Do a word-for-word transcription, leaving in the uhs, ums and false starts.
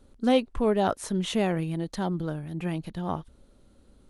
Lake poured out some sherry in a tumbler and drank it off.